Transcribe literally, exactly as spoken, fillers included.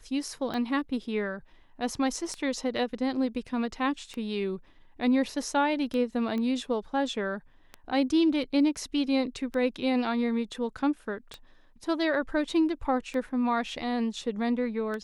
useful and happy here, as my sisters had evidently become attached to you, and your society gave them unusual pleasure, I deemed it inexpedient to break in on your mutual comfort, till their approaching departure from Marsh End should render yours